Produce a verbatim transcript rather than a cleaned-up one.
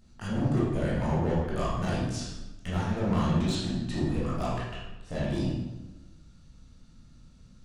I'm preparing our work long nights, and I have a mind to speak to him about it, said he.